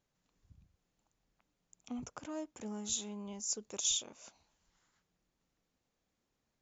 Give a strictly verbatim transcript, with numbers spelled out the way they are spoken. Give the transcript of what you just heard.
открой приложение супершеф